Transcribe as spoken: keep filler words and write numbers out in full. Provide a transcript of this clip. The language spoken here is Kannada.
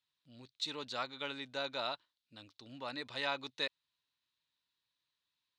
ಮುಚ್ಚಿರೋ ಜಾಗಗಳಲ್ಲಿದ್ದಾಗ ನಂಗ್ ತುಂಬಾನೇ ಭಯ ಆಗುತ್ತೆ.